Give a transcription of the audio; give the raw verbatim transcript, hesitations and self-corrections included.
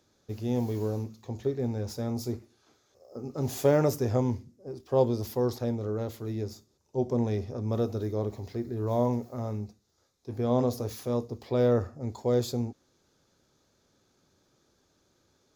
Again, we were in, completely in the ascendancy. In, in fairness to him, it's probably the first time that a referee has openly admitted that he got it completely wrong, and to be honest, I felt the player in question